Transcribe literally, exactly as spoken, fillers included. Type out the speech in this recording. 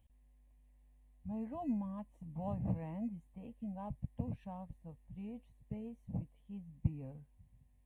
My roommate's boyfriend is taking up two shelves of fridge space with his beer.